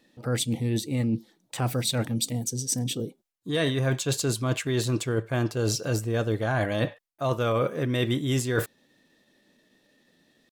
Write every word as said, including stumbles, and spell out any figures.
a person who's in tougher circumstances, essentially. Yeah, you have just as much reason to repent as, as the other guy, right? Although it may be easier.